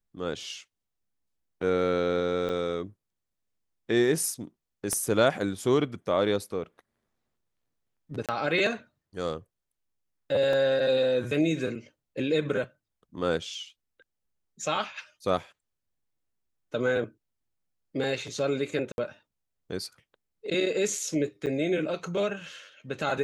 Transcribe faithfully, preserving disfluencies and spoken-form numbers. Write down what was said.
ماشي. أه... ايه اسم السلاح السورد بتاع اريا ستارك؟ بتاع اريا. اه. ذا نيدل، الابره. ماشي. صح. صح. تمام. ماشي، سؤال ليك انت بقى. اسأل. ايه اسم التنين الاكبر بتاع